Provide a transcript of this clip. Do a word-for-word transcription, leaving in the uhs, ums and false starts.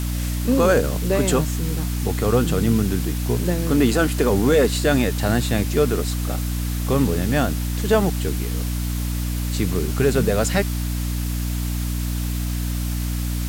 음, 거예요. 네, 그렇죠? 맞습니다. 뭐 결혼 전인 분들도 있고. 네. 그런데 이십, 삼십 대가 왜 시장에 자산시장에 뛰어들었을까? 그건 뭐냐면 투자 목적이에요. 집을. 그래서 내가 살